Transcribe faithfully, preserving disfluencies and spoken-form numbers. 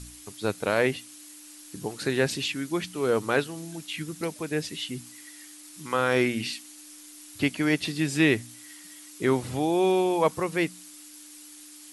tempos atrás. Que bom que você já assistiu e gostou. É mais um motivo para eu poder assistir. Mas o que, que eu ia te dizer? Eu vou aproveitar